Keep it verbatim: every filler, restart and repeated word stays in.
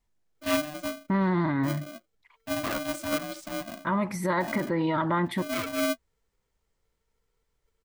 Hmm. Ama güzel kadın ya. Ben çok